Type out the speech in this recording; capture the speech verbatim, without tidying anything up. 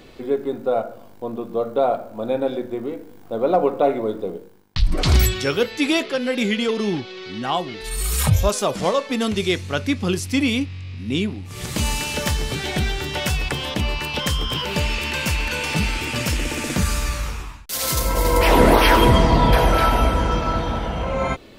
BJP ಅಂತ ಒಂದು ದೊಡ್ಡ ಮನೆಯಲ್ಲಿದ್ದೀವಿ, ನಾವೆಲ್ಲ ಒಟ್ಟಾಗಿ ಹೋಯ್ತೇವೆ. ಜಗತ್ತಿಗೆ ಕನ್ನಡಿ ಹಿಡಿಯೋರು ನಾವು, ಹೊಸ ಹೊಳಪಿನೊಂದಿಗೆ ಪ್ರತಿಫಲಿಸ್ತೀರಿ ನೀವು.